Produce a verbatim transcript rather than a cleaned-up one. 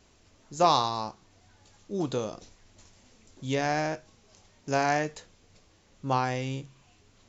that would yet let my